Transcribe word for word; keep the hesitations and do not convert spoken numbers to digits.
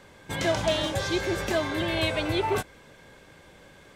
Still age, you can still live, and you can